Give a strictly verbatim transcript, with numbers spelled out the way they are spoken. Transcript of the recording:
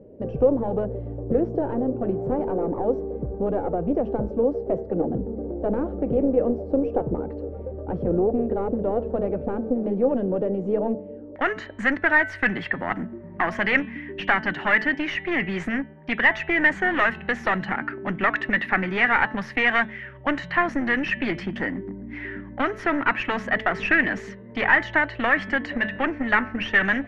Mit Sturmhaube löste einen Polizeialarm aus, wurde aber widerstandslos festgenommen. Danach begeben wir uns zum Stadtmarkt. Archäologen graben dort vor der geplanten Millionenmodernisierung und sind bereits fündig geworden. Außerdem startet heute die Spielwiesen. Die Brettspielmesse läuft bis Sonntag und lockt mit familiärer Atmosphäre und tausenden Spieltiteln. Und zum Abschluss etwas Schönes. Die Altstadt leuchtet mit bunten Lampenschirmen